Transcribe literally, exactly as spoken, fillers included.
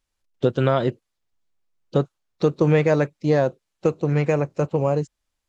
तो इतना इत- तो तो तुम्हें क्या लगती है तो तुम्हें क्या लगता है तुम्हारे